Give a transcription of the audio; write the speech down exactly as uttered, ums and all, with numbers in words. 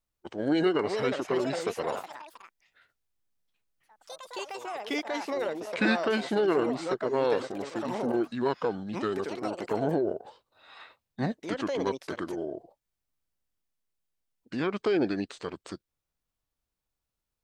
と思いながら最初から見てたから。警戒しながら見てたから、警戒しながら見てたから、そのセリフの違和感みたいなところとかも、んってちょっとなったけど、リアルタイムで見てたら絶